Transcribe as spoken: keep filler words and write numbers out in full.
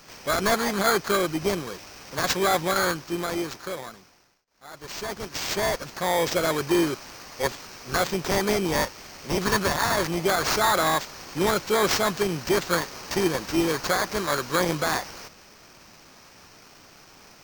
But I never even heard code to begin with. And that's what I've learned through my years of code hunting. Uh, the second set of calls that I would do, if nothing came in yet, and even if it has and you got a shot off, you want to throw something different to them, to either attract them or to bring them back.